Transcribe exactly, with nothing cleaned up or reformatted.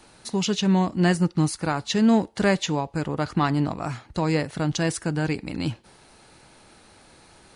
Slušat ćemo neznatno skraćenu treću operu Rahmaninova, to je Francesca da Rimini.